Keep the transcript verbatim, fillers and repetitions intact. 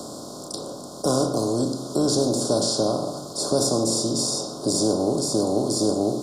un rue Eugène Flachat, soixante-six, zéro zéro zéro